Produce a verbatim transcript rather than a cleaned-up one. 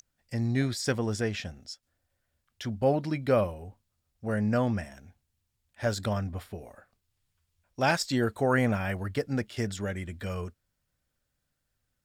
in new civilizations, to boldly go where no man has gone before. Last year, Corey and I were getting the kids ready to go